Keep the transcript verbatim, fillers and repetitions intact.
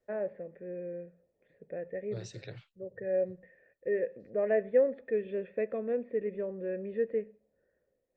Ah, c'est un peu, c'est pas Ouais, terrible. c'est clair. Donc, euh, euh, dans la viande, ce que je fais quand même, c'est les viandes mijotées.